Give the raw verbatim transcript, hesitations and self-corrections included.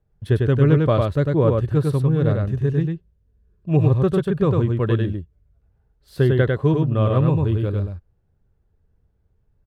ଯେତେବେଳେ ପାସ୍ତାକୁ ଅଧିକ ସମୟ ରାନ୍ଧିଦେଲି, ମୁଁ ହତଚକିତ ହୋଇପଡ଼ିଲି। ସେଇଟା ଖୁବ୍ ନରମ ହୋଇଗଲା।